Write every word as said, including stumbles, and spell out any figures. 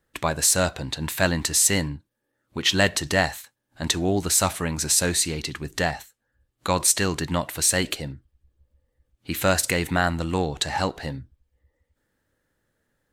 by the serpent and fell into sin, which led to death and to all the sufferings associated with death, God still did not forsake him. He first gave man the law to help him.